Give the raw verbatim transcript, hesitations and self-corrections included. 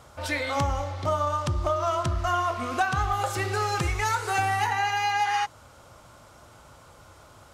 어, 어, 어, 어, 부담 없이 누리면 돼.